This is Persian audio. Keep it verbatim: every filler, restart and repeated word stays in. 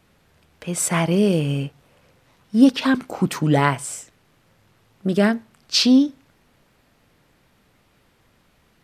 پسره یکم کوتوله است. میگم چی؟